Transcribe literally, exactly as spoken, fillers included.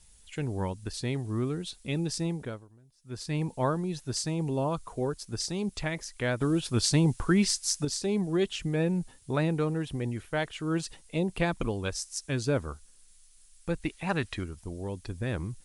Western world, the same rulers and the same governments, the same armies, the same law courts, the same tax gatherers, the same priests, the same rich men, landowners, manufacturers, and capitalists as ever. But the attitude of the world to them